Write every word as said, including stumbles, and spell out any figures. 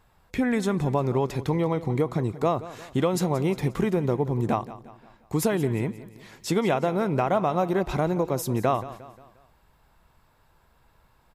포퓰리즘 법안으로 대통령을 공격하니까 이런 상황이 되풀이된다고 봅니다. 구사일이 님, 지금 야당은 나라 망하기를 바라는 것 같습니다.